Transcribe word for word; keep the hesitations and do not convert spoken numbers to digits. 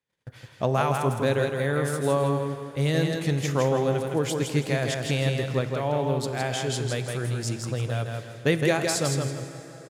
allow for better airflow and control, and of course the kick ash can to collect all those ashes and make for an easy cleanup. They've got some